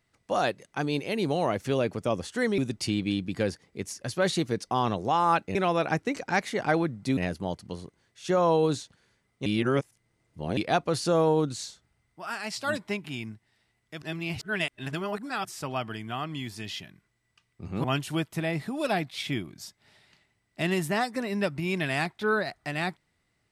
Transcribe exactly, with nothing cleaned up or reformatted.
But, I mean, anymore, I feel like with all the streaming with the T V, because it's, especially if it's on a lot and all that, I think actually I would do it has multiple shows, theater, episodes. Well, I started thinking, if I mean, internet, and then we're like, now it's celebrity, non-musician. Mm-hmm. Lunch with today, who would I choose? And is that going to end up being an actor, an actor